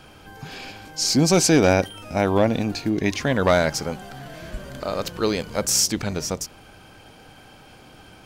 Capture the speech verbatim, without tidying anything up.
As soon as I say that, I run into a trainer by accident. Uh, that's brilliant. That's stupendous. That's